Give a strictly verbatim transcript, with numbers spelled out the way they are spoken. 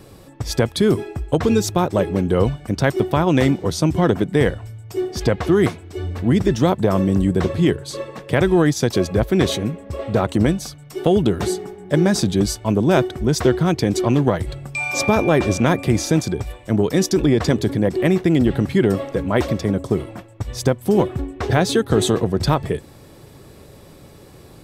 Step two. Open the Spotlight window and type the file name or some part of it there. Step three. Read the drop-down menu that appears. Categories such as Definition, Documents, Folders, and Messages on the left list their contents on the right. Spotlight is not case-sensitive and will instantly attempt to connect anything in your computer that might contain a clue. Step four. Pass your cursor over Top Hit.